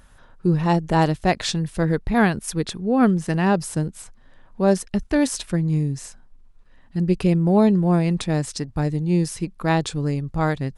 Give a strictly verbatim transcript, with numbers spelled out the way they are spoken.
who had that affection for her parents which warms in absence, was athirst for news, and became more and more interested by the news he gradually imparted.